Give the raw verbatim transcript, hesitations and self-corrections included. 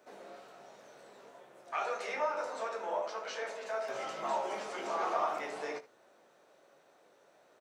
Also ein Thema, das uns heute Morgen schon beschäftigt hat, das sieht man auch nicht fünf Jahre an jetzt.